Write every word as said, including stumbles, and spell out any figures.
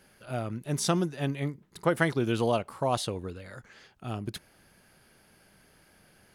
Um, and some of, and, and quite frankly, there's a lot of crossover there um, between